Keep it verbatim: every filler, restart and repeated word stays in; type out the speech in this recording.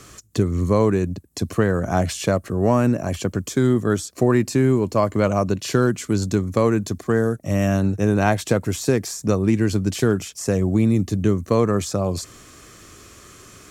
devoted to prayer. Acts chapter one, Acts chapter two, verse forty-two, we'll talk about how the church was devoted to prayer. And then in Acts chapter six, the leaders of the church say we need to devote ourselves